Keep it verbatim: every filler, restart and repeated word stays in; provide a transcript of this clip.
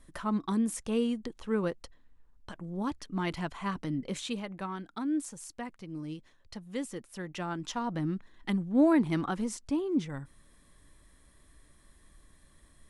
come unscathed through it. But what might have happened if she had gone unsuspectingly to visit Sir John Chobham and warn him of his danger?